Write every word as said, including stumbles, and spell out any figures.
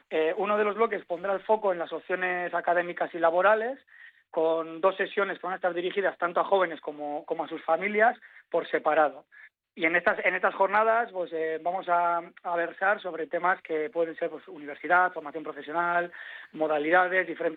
Eh, uno de los bloques pondrá el foco en las opciones académicas y laborales, con dos sesiones que van a estar dirigidas tanto a jóvenes como, como a sus familias por separado. Y en estas en estas jornadas pues eh, vamos a, a versar sobre temas que pueden ser pues, universidad, formación profesional, modalidades, diferentes